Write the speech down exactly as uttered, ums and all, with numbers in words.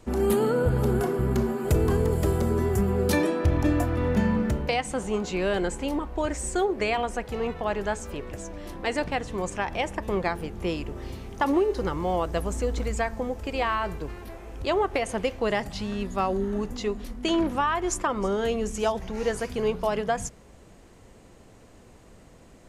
Peças indianas, tem uma porção delas aqui no Empório das Fibras. Mas eu quero te mostrar esta com gaveteiro. Está muito na moda você utilizar como criado. E é uma peça decorativa, útil, tem vários tamanhos e alturas aqui no Empório das Fibras.